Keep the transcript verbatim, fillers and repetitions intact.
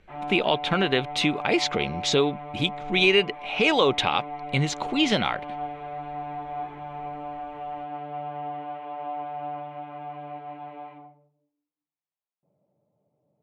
the alternative to ice cream, so he created Halo Top in his Cuisinart.